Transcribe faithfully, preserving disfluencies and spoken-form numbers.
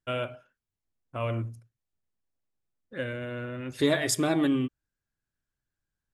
آه، هقول آه، فيها اسمها من